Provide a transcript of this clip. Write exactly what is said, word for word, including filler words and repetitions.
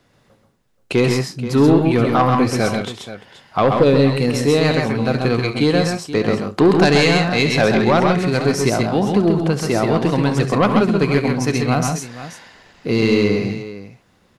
que es Do Your Own Research. A vos puede venir quien sea y recomendarte lo que quieras, pero tu tarea es averiguarlo y fijarte si a vos te gusta, si a vos te convence, por más que el otro te quiera convencer y más, eh,